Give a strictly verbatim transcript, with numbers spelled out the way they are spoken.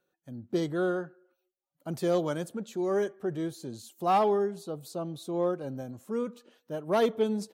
and bigger, until when it's mature it produces flowers of some sort and then fruit that ripens